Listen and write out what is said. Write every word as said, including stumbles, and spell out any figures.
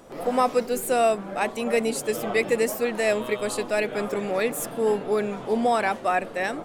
Cum a putut să atingă niște subiecte destul de înfricoșătoare pentru mulți, cu un umor aparte.